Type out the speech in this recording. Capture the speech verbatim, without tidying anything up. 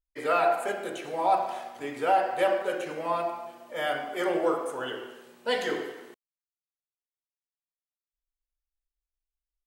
The exact fit that you want, the exact depth that you want, and it'll work for you. Thank you.